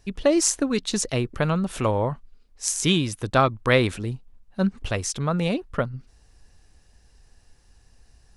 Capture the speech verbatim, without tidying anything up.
He placed the witch's apron on the floor, seized the dog bravely, and placed him on the apron.